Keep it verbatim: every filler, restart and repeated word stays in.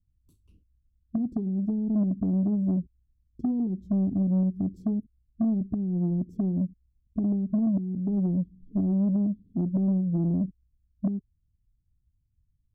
Me tedo ajara mapinduzi tye lacungo i ot mego cik me apar wiye acel pi lwok me bar dege layiti i boma gulu.